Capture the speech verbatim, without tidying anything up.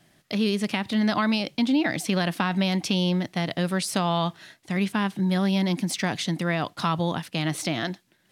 He's a captain in the Army Engineers. He led a five-man team that oversaw thirty-five million dollars in construction throughout Kabul, Afghanistan.